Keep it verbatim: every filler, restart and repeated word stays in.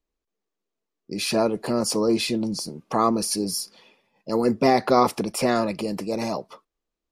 They shouted consolations and promises and went back off to the town again to get help.